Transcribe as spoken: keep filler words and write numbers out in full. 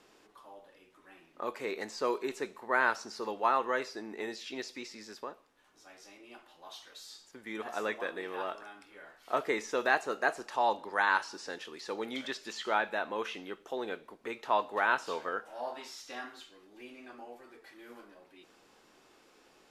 called a grain. Okay, and so it's a grass, and so the wild rice in, in its genus species is what? Zizania palustris. It's a beautiful. That's I like that name a lot. Around here. Okay, so that's a that's a tall grass essentially. So when you right. just describe that motion, you're pulling a big tall grass over. All these stems, we're leaning them over the canoe, and they'll be